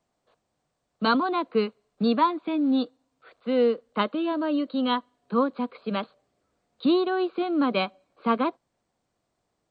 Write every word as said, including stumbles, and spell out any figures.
まもなくにばん線に普通立山行きが到着します。黄色い線まで下がって